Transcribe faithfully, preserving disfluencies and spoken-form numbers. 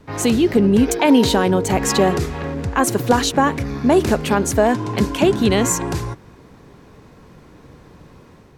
so you can mute any shine or texture. As for flashback, makeup transfer, and cakiness,